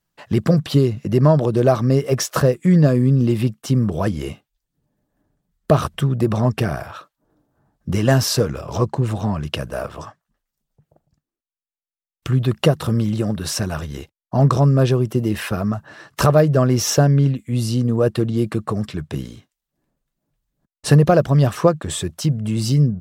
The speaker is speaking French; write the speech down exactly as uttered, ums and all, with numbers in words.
Les pompiers et des membres de l'armée extraient une à une les victimes broyées. Partout des brancards, des linceuls recouvrant les cadavres. Plus de quatre millions de salariés, en grande majorité des femmes, travaillent dans les cinq mille usines ou ateliers que compte le pays. Ce n'est pas la première fois que ce type d'usine